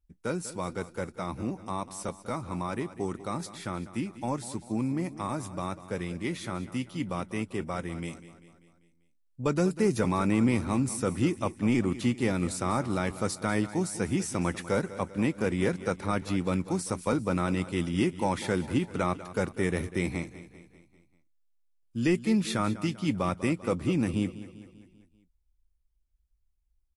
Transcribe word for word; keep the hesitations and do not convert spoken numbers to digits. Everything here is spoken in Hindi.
तल स्वागत करता हूं आप सबका हमारे पॉडकास्ट शांति और सुकून में। आज बात करेंगे शांति की बातें के बारे में। बदलते जमाने में हम सभी अपनी रुचि के अनुसार लाइफस्टाइल को सही समझकर अपने करियर तथा जीवन को सफल बनाने के लिए कौशल भी प्राप्त करते रहते हैं, लेकिन शांति की बातें कभी नहीं